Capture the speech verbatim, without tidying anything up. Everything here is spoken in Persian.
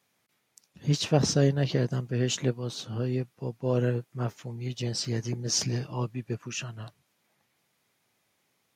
هیچوقت سعی نکردم بهش لباسهای با بار مفهومی جنسیتی مثل آبی بپوشانم